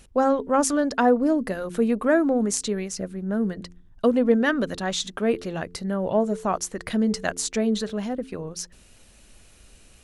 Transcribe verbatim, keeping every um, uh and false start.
Well, Rosalind, I will go, for you grow more mysterious every moment. Only remember that I should greatly like to know all the thoughts that come into that strange little head of yours.